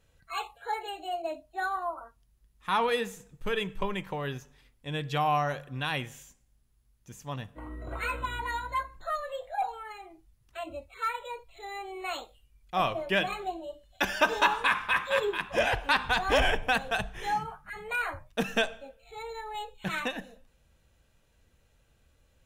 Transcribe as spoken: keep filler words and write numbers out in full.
I put it in a jar. How is putting pony cores in a jar nice? Just wanna. I got all the pony corns, and the tiger turned nice. Oh, the good. Lemon is evil, so a mouse. The turtle is happy.